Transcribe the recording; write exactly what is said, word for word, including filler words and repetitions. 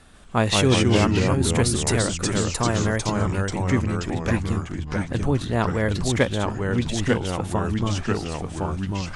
I assured him that under no stress of terror could the entire American army be driven into his backyard, and pointed out where it had stretched and redistributed for five miles.